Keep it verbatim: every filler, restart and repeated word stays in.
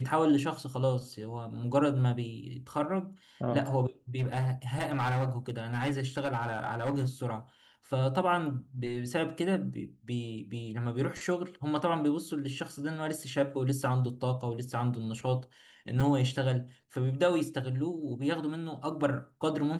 بيتحول لشخص خلاص، هو مجرد ما بيتخرج لا اه. هو بيبقى هائم على وجهه كده، انا عايز اشتغل على على وجه السرعة. فطبعا بسبب كده بي بي بي لما بيروح شغل، هم طبعا بيبصوا للشخص ده ان هو لسه شاب ولسه عنده الطاقة ولسه عنده النشاط ان هو يشتغل، فبيبدأوا يستغلوه وبياخدوا منه اكبر قدر ممكن